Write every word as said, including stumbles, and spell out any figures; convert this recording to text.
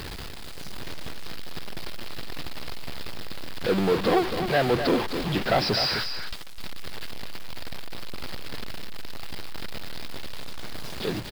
É do motor? Não é motor? De caças. Ele